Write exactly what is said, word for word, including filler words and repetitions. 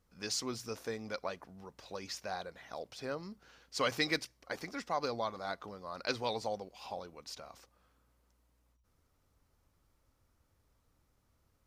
this was the thing that like replaced that and helped him. So I think it's I think there's probably a lot of that going on, as well as all the Hollywood stuff.